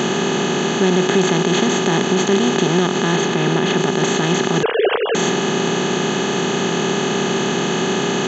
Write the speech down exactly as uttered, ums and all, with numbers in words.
When the presentation started, Mister Lee did not ask very much about the science or